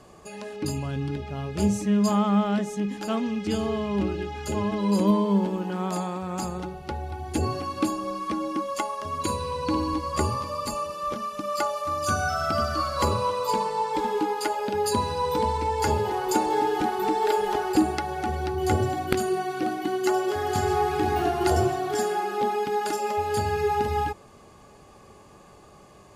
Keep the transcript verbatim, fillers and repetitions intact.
मन का विश्वास कमजोर होना,